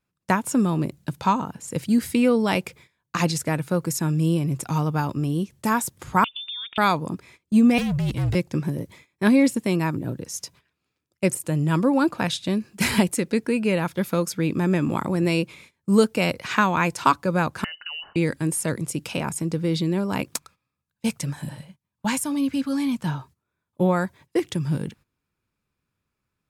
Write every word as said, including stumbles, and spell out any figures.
that's a moment of pause. If you feel like I just got to focus on me and it's all about me, that's probably a problem. You may be in victimhood. Now, here's the thing I've noticed. It's the number one question that I typically get after folks read my memoir. When they look at how I talk about fear, uncertainty, chaos, and division, they're like, victimhood. Why so many people in it, though? Or victimhood.